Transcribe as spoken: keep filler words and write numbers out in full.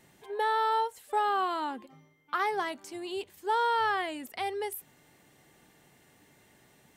Mouth frog. I like to eat flies and miss...